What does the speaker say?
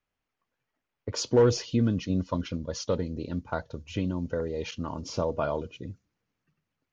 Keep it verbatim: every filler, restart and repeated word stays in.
Explores human gene function by studying the impact of genome variation on cell biology.